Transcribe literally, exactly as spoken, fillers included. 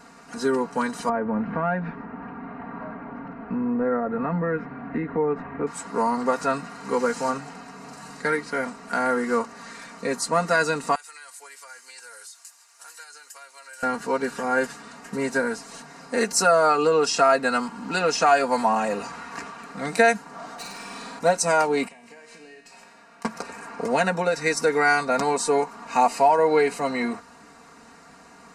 zero point five one five. There are the numbers. Equals, oops, wrong button, go back one, correct time, there we go. It's one thousand five hundred forty-five meters, one thousand five hundred forty-five meters. It's a little shy than a little shy of a mile. Okay, that's how we can calculate when a bullet hits the ground and also how far away from you